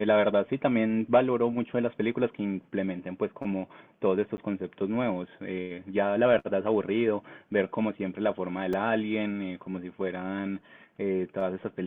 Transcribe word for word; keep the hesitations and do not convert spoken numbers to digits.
Eh, La verdad sí, también valoro mucho de las películas que implementen pues como todos estos conceptos nuevos. Eh, ya la verdad es aburrido ver como siempre la forma del alien, eh, como si fueran eh, todas esas